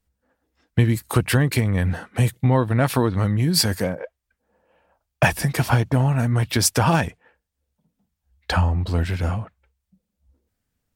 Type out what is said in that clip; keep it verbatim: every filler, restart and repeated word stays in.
maybe quit drinking and make more of an effort with my music. I, I think if I don't, I might just die, Tom blurted out.